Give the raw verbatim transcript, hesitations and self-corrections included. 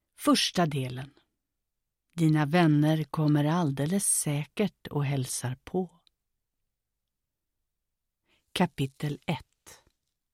Första delen. Dina vänner kommer alldeles säkert och hälsar på. Kapitel ett.